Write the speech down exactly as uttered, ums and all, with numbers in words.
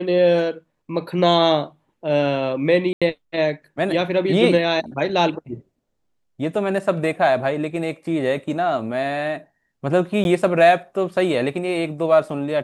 मखना, मैनिएक, मैंने या फिर अभी जो ये नया है भाई लाल परी। ये तो मैंने सब देखा है भाई, लेकिन एक चीज है कि ना मैं, मतलब कि ये सब रैप तो सही है, लेकिन ये एक दो बार सुन लिया